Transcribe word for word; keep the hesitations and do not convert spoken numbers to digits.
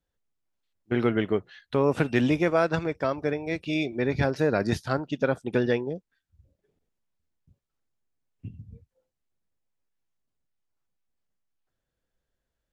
बिल्कुल बिल्कुल। तो फिर दिल्ली के बाद हम एक काम करेंगे कि मेरे ख्याल से राजस्थान की तरफ निकल जाएंगे।